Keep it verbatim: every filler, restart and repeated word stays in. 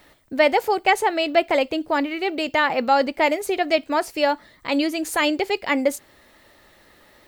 Weather forecasts are made by collecting quantitative data about the current state of the atmosphere and using scientific understanding.